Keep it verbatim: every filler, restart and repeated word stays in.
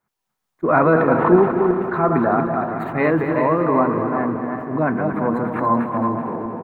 To avoid a coup, Kabila expelled all Rwandan and Ugandan forces from Congo.